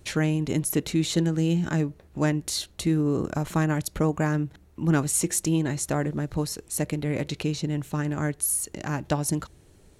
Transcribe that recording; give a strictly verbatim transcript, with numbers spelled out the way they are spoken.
trained institutionally. I went to a fine arts program. When I was sixteen, I started my post-secondary education in fine arts at Dawson.